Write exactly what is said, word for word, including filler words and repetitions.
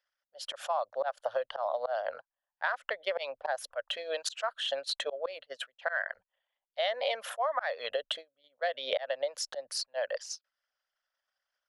Mister Fogg left the hotel alone, after giving Passepartout instructions to await his return, and inform Aouda to be ready at an instant's notice.